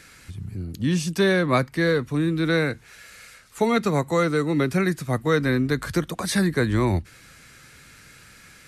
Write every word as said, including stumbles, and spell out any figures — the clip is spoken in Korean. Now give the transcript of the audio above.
음, 이 시대에 맞게 본인들의 포맷도 바꿔야 되고 멘탈리티도 바꿔야 되는데 그대로 똑같이 하니까요.